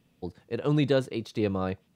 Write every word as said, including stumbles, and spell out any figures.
It only does H D M I.